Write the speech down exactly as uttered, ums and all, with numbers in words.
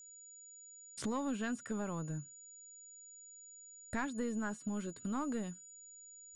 Слово женского рода. Каждый из нас может многое,